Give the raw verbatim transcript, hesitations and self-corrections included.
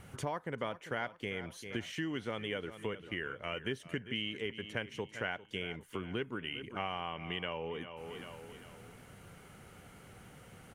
Talking about trap games, the shoe is on the other foot here. Uh, this could be a potential trap game for Liberty. Um, you know,